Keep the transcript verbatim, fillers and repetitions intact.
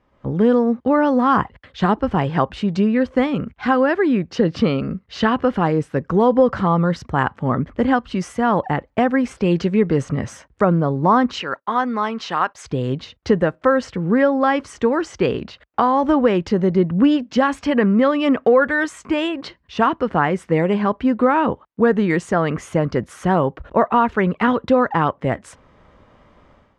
A little or a lot, Shopify helps you do your thing, however you cha-ching. Shopify is the global commerce platform that helps you sell at every stage of your business. From the launch your online shop stage to the first real-life store stage, all the way to the did we just hit a million orders stage, Shopify's there to help you grow. Whether you're selling scented soap or offering outdoor outfits,